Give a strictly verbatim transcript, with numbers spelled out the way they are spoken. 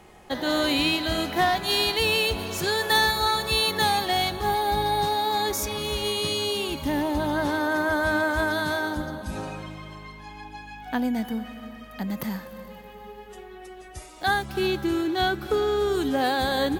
또 일룩한 일이 수나오니 너의 멋이다. 알레나도 아나타 아키두나 쿨란